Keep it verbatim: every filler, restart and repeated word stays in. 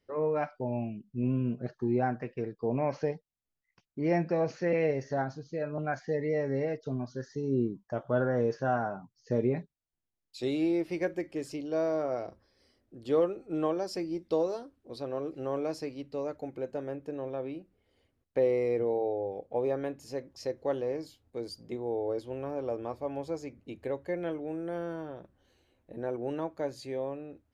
drogas con un estudiante que él conoce. Y entonces se van sucediendo una serie de hechos. No sé si te acuerdas de esa serie. Sí, fíjate que sí la... Yo no la seguí toda, o sea, no, no la seguí toda completamente, no la vi, pero obviamente sé, sé cuál es, pues digo, es una de las más famosas y, y creo que en alguna, en alguna ocasión